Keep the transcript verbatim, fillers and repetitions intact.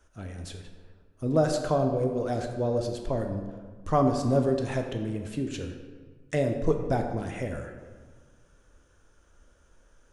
I answered. Unless Conway will ask Wallace's pardon, promise never to hector me in future, and put back my hair.